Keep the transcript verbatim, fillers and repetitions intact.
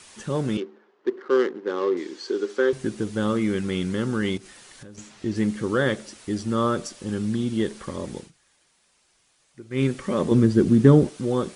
tell me the current value. So the fact that the value in main memory has, is incorrect is not an immediate problem. The main problem is that we don't want